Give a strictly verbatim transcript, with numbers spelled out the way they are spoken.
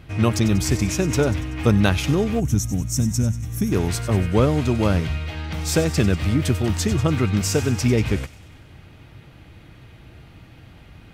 Nottingham city centre, the National Watersports Centre feels a world away. Set in a beautiful two hundred seventy acre